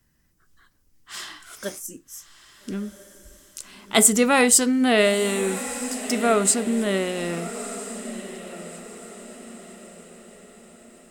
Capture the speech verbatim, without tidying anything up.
Præcis. Ja. Altså det var jo sådan, øh, det var jo sådan, øh,